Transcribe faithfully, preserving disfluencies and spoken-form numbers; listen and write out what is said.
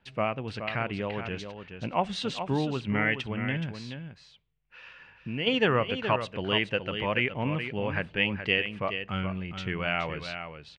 His father was a cardiologist, and Officer Sproul was married to a nurse. Neither of the cops believed that the body on the floor had been dead for only two hours.